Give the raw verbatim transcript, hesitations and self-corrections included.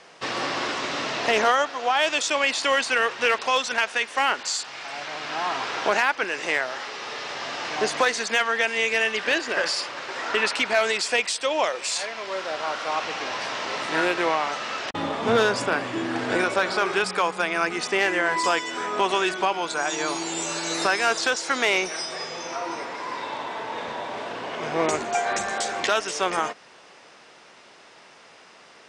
Hey Herb, why are there so many stores that are that are closed and have fake fronts? I don't know. What happened in here? This place is never going to get any business. They just keep having these fake stores. I don't know where that Hot Topic is. Neither do I. Look at this thing. It's like some disco thing, and like you stand there, and it's like blows all these bubbles at you. It's like, oh, it's just for me. Uh, does it somehow.